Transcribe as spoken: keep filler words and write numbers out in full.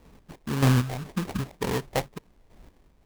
Illumination can stay effective